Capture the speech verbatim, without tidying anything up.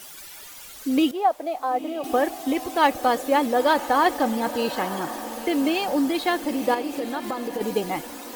मिगी अपने आर्डरें उप्पर फ्लिपकार्ट पासेआ लगातार कमियां पेश आइयां ते में उं'दे शा खरीदारी करना बंद करी देना ऐ।